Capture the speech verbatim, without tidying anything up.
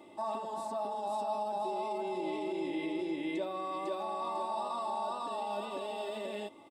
साडी